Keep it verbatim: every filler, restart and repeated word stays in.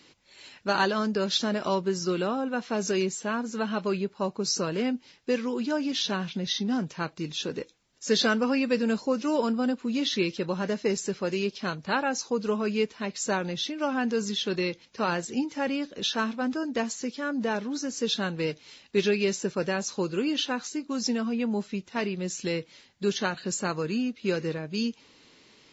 و الان داشتن آب زلال و فضای سبز و هوای پاک و سالم به رویای شهرنشینان تبدیل شده. سه‌شنبه‌های بدون خودرو عنوان پویشیه که با هدف استفاده کمتر از خودروهای تک سرنشین راه اندازی شده تا از این طریق شهروندان دست کم در روز سه‌شنبه به جای استفاده از خودروی شخصی گزینه‌های مفیدتری مثل دوچرخه سواری، پیاده روی